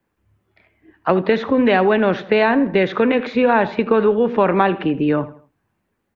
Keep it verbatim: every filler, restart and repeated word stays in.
Hauteskunde hauen ostean deskonexioa hasiko dugu formalki, dio.